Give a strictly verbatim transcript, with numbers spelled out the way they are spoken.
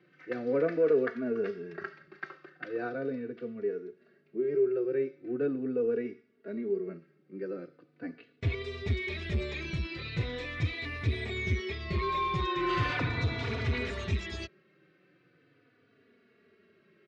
என் உடம்போடு ஒட்டினது அது. அது யாராலும் எடுக்க முடியாது. உயிர் உள்ளவரை, உடல் உள்ளவரை தனி ஒருவன் இங்கே தான் இருக்கும். தேங்க்யூ.